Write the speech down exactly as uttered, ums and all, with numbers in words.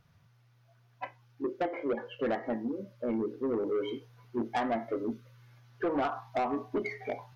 Le patriarche de la famille est le zoologiste et anatomiste Thomas Henry Huxley.